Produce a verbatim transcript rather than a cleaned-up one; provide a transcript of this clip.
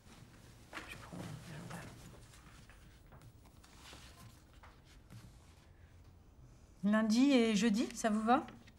Je prends un verre là. Lundi et jeudi, ça vous va?